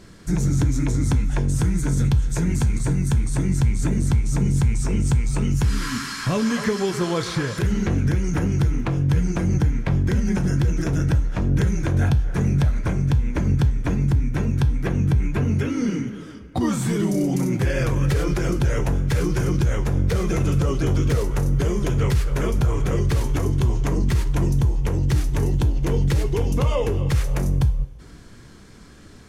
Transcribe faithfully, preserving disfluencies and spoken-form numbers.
Halmika болса вообще. Көздері оның дәу, дәу, дәу, дәу, дәу, дәу, дәу, дәу, дәу, дәу, дәу, дәу, дәу,